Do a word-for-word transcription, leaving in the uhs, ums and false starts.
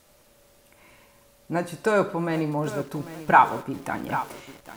Znači, to je po meni možda tu pravo pitanje.